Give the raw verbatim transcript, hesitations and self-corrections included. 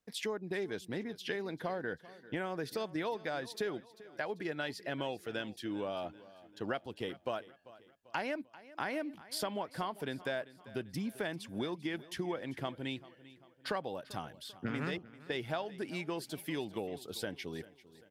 it's Jordan Davis. Maybe it's Jalen Carter. You know, they still have the old guys, too. That would be a nice M O for them to uh, to replicate. But I am I am somewhat confident that the defense will give Tua and company trouble at times. Mm-hmm. I mean, they, they held the Eagles to field goals, essentially.